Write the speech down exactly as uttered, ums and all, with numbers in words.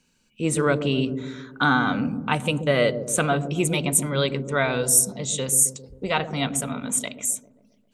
He's a rookie. Um, I think that some of he's making some really good throws. It's just we got to clean up some of the mistakes.